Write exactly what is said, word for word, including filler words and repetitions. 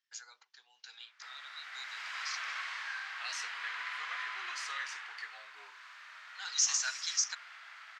Jogar Pokémon também, então era meio doido a animação. Nossa, eu me lembro que foi uma revolução esse Pokémon Go. Não, e você sabe que eles